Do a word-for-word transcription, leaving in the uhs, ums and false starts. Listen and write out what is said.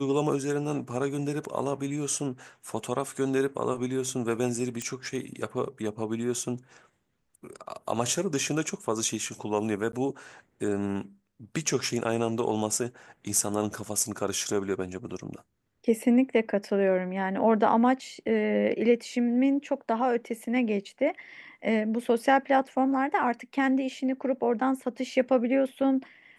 uygulama üzerinden para gönderip alabiliyorsun, fotoğraf gönderip alabiliyorsun ve benzeri birçok şey yapa- yapabiliyorsun. Amaçları dışında çok fazla şey için kullanılıyor ve bu ım, birçok şeyin aynı anda olması insanların kafasını karıştırabiliyor bence bu durumda. Kesinlikle katılıyorum. Yani orada amaç e, iletişimin çok daha ötesine geçti. E, bu sosyal platformlarda artık kendi işini kurup oradan satış yapabiliyorsun.